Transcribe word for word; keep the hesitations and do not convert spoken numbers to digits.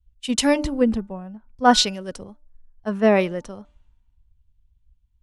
She turned to Winterbourne, blushing a little, a very little.